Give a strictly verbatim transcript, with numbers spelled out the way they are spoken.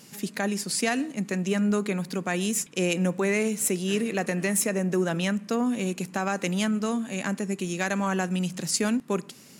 fiscal y social, entendiendo que nuestro país eh, no puede seguir la tendencia de endeudamiento eh, que estaba teniendo eh, antes de que llegáramos a la administración, porque